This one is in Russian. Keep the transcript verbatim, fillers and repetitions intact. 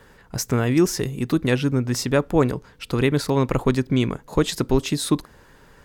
Остановился и тут неожиданно для себя понял, что время словно проходит мимо. Хочется получить в суд